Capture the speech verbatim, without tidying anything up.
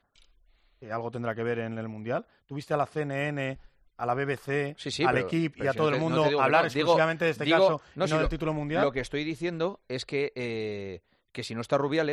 eh, algo tendrá que ver en el Mundial. Tuviste a la C N N, a la B B C, sí, sí, al pero, equipo pero y a si todo no te, el mundo no digo, hablar no, exclusivamente digo, de este digo, caso no, y no si del lo, título mundial. Lo que estoy diciendo es que, eh, que si no está Rubiales,